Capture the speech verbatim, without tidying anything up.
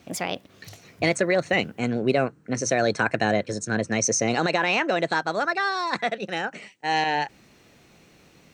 things, right? And it's a real thing, and we don't necessarily talk about it because it's not as nice as saying, oh my God, I am going to Thought Bubble, oh my God, you know? Uh,